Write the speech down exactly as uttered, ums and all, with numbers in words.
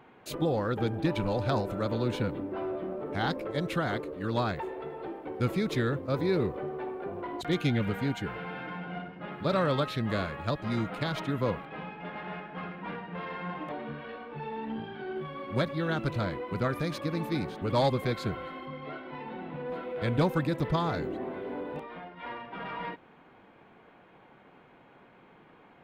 Explore the digital health revolution. Hack and track your life. The future of you. Speaking of the future, let our election guide help you cast your vote. Whet your appetite with our Thanksgiving feast with all the fixins. And don't forget the pies.